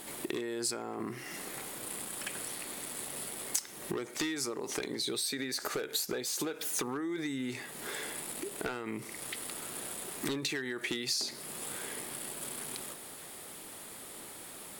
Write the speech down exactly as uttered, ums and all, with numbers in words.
is um, with these little things. You'll see these clips. They slip through the um, interior piece,